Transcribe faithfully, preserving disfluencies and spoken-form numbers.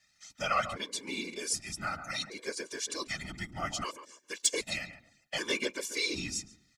That argument to me is, is not great, because if they're still getting a big margin off the ticket and they get the fees,